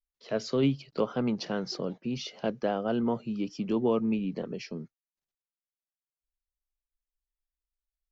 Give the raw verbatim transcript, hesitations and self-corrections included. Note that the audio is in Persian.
کسایی که تا همین چند سال پیش حداقل ماهی یکی دو بار می‌دیدمشون.